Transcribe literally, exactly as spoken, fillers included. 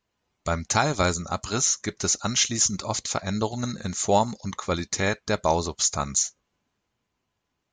Beim teilweisen Abriss gibt es anschließend oft Veränderungen in Form und Qualität der Bausubstanz.